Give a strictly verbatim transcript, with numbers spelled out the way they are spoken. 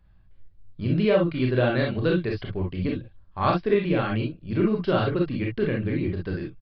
இந்தியாவுக்கு எதிரான முதல் டெஸ்ட் போட்டியில் ஆஸ்திரேலிய அணி இருநூற்று அறுபத்து எட்டு ரன்கள் எடுத்தது.